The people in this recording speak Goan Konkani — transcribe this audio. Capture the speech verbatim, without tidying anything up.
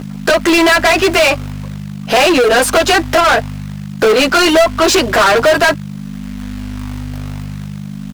तकली ना काय कितें? हे युनेस्कोचे थळ, तरीकय लोक कशी घाण करतात.